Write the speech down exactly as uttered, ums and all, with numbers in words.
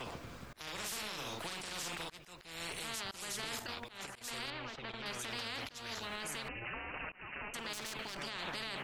Por eso, cuéntanos un poquito qué es. Pues yo estoy en la semilla, bueno, se me llama